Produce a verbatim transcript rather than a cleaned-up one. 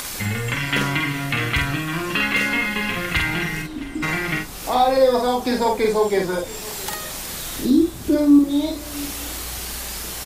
あれ、OK です、OK です、OK です。いっぷんに